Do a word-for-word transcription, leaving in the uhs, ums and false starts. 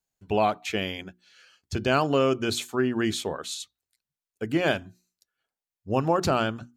blockchain to download this free resource. Again, one more time,